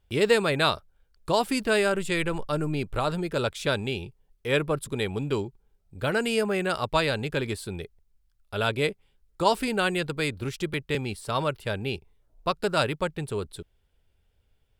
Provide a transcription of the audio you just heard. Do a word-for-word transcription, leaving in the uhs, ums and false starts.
ఏదేమైనా, కాఫీ తయారు చేయడం అను మీ ప్రాథమిక లక్ష్యాన్ని ఏర్పరచుకునే ముందు గణనీయమైన అపాయాన్ని కలిగిస్తుంది, అలాగే కాఫీ నాణ్యతపై దృష్టి పెట్టే మీ సామర్థ్యాన్ని పక్కదారి పట్టించవచ్చు.